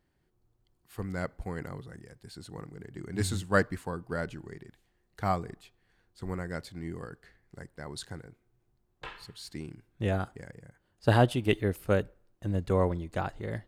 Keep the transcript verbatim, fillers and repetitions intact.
from that point, I was like, yeah, this is what I'm going to do. And this mm-hmm. is right before I graduated college. So when I got to New York, like that was kind of some steam. Yeah. Yeah, yeah. So how'd you get your foot in the door when you got here?